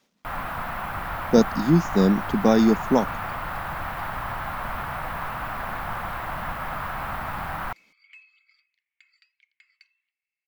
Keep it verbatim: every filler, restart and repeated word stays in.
but use them to buy your flock.